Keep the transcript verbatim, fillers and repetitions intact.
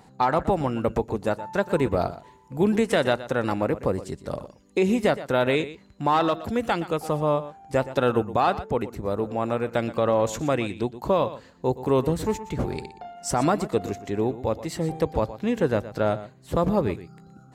आड़प मंडप को यात्रा करिबा गुंडीचा यात्रा नाम परिचित। एही यात्रा रे माँ लक्ष्मी तांक सह यात्रारू बाद पड़िथिबारु मनरे तांकर असुमारी दुख और क्रोध सृष्टि हुए। सामाजिक दृष्टि पति सहित पत्नीर यात्रा स्वाभाविक।